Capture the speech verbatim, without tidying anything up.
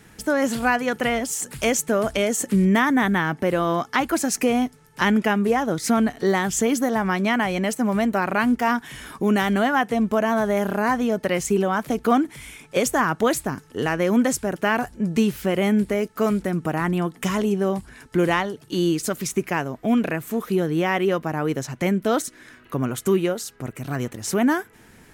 Esto es Radio tres, esto es Na Na Na, pero hay cosas que han cambiado. Son las seis de la mañana y en este momento arranca una nueva temporada de Radio tres y lo hace con esta apuesta, la de un despertar diferente, contemporáneo, cálido, plural y sofisticado. Un refugio diario para oídos atentos, como los tuyos, porque Radio tres suena